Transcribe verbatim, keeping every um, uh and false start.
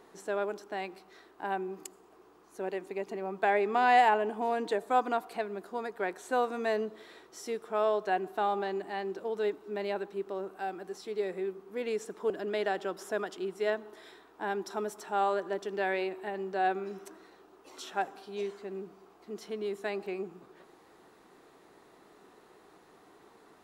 So I want to thank, um, so I don't forget anyone, Barry Meyer, Alan Horn, Jeff Robinoff, Kevin McCormick, Greg Silverman, Sue Kroll, Dan Fellman, and all the many other people um, at the studio who really supported and made our job so much easier. Um, Thomas Tull at Legendary, and um, Chuck, you can continue thanking